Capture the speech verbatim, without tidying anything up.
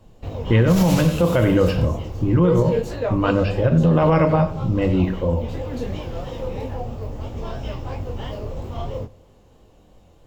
Quedó un momento caviloso y luego, manoseando la barba, me dijo: